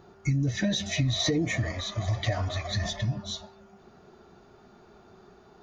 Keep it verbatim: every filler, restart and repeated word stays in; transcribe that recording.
In the first few centuries of the town's existence,